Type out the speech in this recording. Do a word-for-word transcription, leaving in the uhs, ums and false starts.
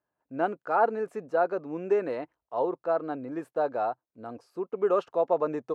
ನನ್ ಕಾರ್ ನಿಲ್ಸಿದ್ ಜಾಗದ್ ಮುಂದೆನೇ ಅವ್ರ್ ಕಾರ್ನ ನಿಲ್ಲಿಸ್ದಾಗ ನಂಗ್ ಸುಟ್ಬಿಡೋಷ್ಟ್ ಕೋಪ ಬಂದಿತ್ತು.